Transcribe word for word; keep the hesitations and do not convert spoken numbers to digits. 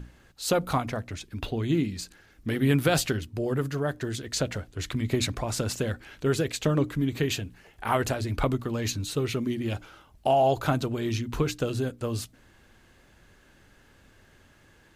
subcontractors, employees, maybe investors, board of directors, et cetera. There's communication process there. There's external communication, advertising, public relations, social media, all kinds of ways you push those those